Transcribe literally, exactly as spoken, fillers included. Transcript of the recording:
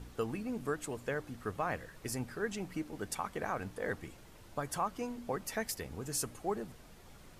the leading virtual therapy provider is encouraging people to talk it out in therapy by talking or texting with a supportive